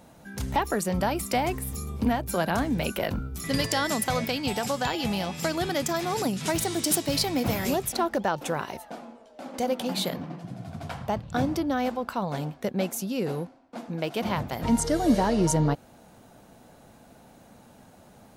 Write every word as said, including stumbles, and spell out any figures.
Peppers and diced eggs? That's what I'm making. The McDonald's Jalapeno Double Value Meal. For limited time only. Price and participation may vary. Let's talk about drive. Dedication. That undeniable calling that makes you make it happen. Instilling values in my